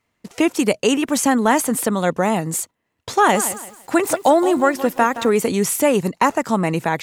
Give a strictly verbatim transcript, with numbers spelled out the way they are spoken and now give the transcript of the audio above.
fifty to eighty percent less than similar brands. Plus, Quince only works with factories that use safe and ethical manufacturing